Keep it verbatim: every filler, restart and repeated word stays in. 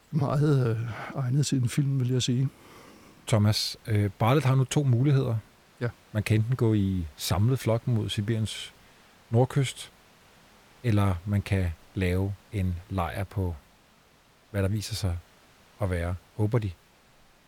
meget øh, egnet til en film, vil jeg sige. Thomas, øh, brættet har nu to muligheder. Ja. Man kan enten gå i samlet flok mod Sibiriens nordkyst, eller man kan lave en lejr på, hvad der viser sig at være, håber de,